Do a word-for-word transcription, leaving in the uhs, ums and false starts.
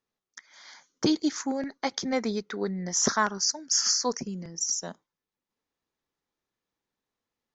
tilifun akken ad yettwennes xersum s ṣṣut-ines.